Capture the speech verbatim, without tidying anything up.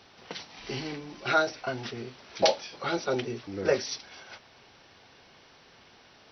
him hands and the oh, hands and the legs. legs.